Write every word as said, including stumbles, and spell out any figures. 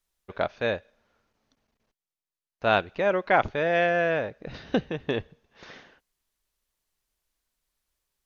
O café? Sabe? Quero café!